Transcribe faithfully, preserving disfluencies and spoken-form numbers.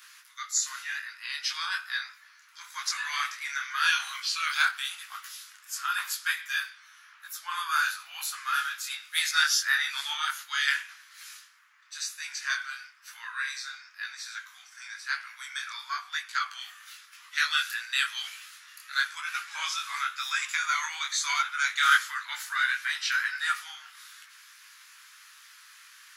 We've got Sonia and Angela, and look what's arrived in the mail. I'm so happy. It's unexpected. It's one of those awesome moments in business and in life where just things happen for a reason, and this is a cool thing that's happened. We met a lovely couple, Helen and Neville, and they put a deposit on a Delica. They were all excited about going for an off-road adventure, and Neville